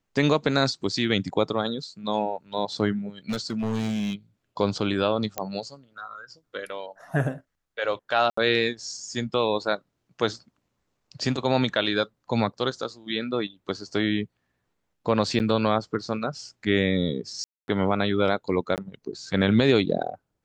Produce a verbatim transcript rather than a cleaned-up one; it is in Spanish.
Tengo apenas, pues sí, veinticuatro años. No, no soy muy, no estoy muy consolidado ni famoso ni nada de eso, pero, pero cada vez siento, o sea, pues siento como mi calidad como actor está subiendo y pues estoy conociendo nuevas personas que, que me van a ayudar a colocarme pues en el medio ya